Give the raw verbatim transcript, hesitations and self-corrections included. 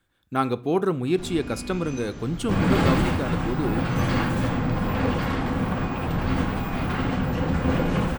நாங்க போடுற முயற்சிய கஸ்டமருங்க கொஞ்சம் கூட கவனிக்காத போது